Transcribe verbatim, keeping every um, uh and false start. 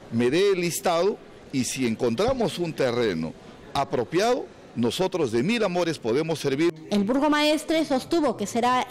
me dé el listado y si encontramos un terreno apropiado, nosotros de Mil Amores podemos servir. El burgomaestre sostuvo que será